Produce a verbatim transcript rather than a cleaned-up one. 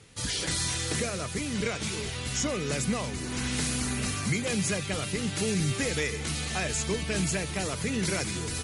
Calafell Ràdio. Són les nou. Mira'ns a calafell punt t v. Escolta'ns a Calafell Ràdio.